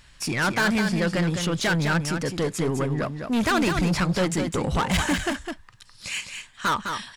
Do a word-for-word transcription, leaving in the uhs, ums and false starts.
然后大天使就跟你说，叫你要记得对自己温柔。你到底平常对自己多坏？好，